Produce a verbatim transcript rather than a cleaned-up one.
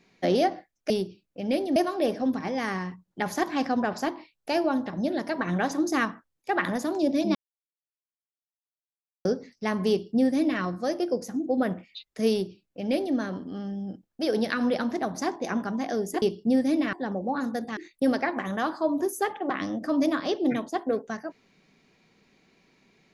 nghĩ thì nếu như cái vấn đề không phải là đọc sách hay không đọc sách, cái quan trọng nhất là các bạn đó sống sao, các bạn đó sống như thế nào, làm việc như thế nào với cái cuộc sống của mình. Thì nếu như mà ví dụ như ông đi, ông thích đọc sách thì ông cảm thấy ừ sách việc như thế nào là một món ăn tinh thần, nhưng mà các bạn đó không thích sách, các bạn không thể nào ép mình đọc sách được, và các